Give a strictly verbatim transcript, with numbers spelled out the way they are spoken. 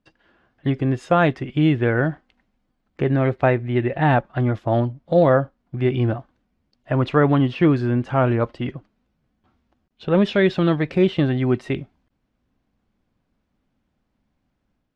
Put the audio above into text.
You can decide to either get notified via the app on your phone or via email. And whichever one you choose is entirely up to you. So let me show you some notifications that you would see.